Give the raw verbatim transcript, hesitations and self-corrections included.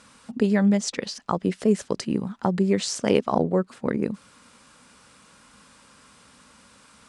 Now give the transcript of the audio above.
I'll be your mistress. I'll be faithful to you. I'll be your slave. I'll work for you.